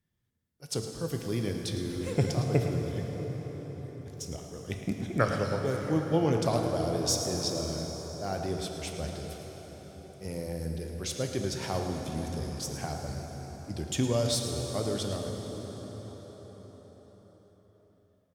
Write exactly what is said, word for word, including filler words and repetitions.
That's a perfect lead into the topic for the day. It's not really. Not at all. But what we want to talk about is, is uh, the idea of perspective. And perspective is how we view things that happen either to us or others in our